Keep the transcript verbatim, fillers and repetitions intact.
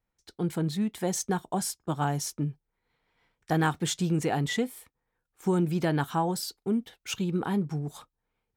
und von Südwest nach Ost bereisten. Danach bestiegen sie ein Schiff, fuhren wieder nach Haus und schrieben ein Buch.